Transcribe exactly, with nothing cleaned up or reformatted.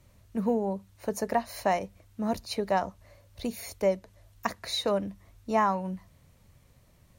Nhw, ffotograffau, Mhortiwgal, rhithdyb, acsiwn, iawn.